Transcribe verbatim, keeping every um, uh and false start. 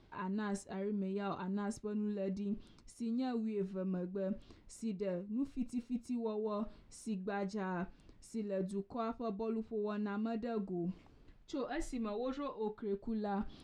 Anas Arimeya Anas ƒe nu le ɖi si nye wuieve megbe si ɖe nufitifiti wɔwɔ si gbadza si le dukɔa ƒe bɔluƒo wɔna me ɖe go. Tso esime woɖo Okreku la,